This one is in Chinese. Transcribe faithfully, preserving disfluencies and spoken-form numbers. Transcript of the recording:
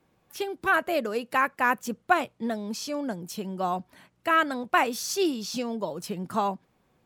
请拍底落去加加一摆两箱两千五，加两摆四箱五千箍。